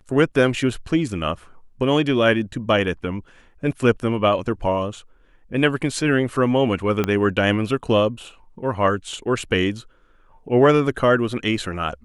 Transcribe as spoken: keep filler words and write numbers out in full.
for with them she was pleased enough, but only delighted to bite at them and flip them about with her paws, and never considering for a moment whether they were diamonds or clubs, or hearts or spades, or whether the card was an ace or not.